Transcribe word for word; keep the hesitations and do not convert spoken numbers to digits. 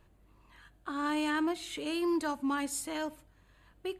I am ashamed of myself